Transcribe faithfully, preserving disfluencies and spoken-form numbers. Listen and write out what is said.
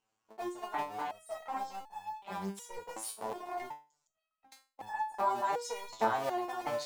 into the right mindset as you're going into this school year. That's all my cheers, trying to